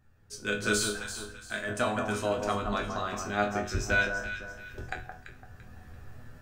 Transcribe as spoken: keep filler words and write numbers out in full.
Just, I tell them this all the time with my clients and athletes, is that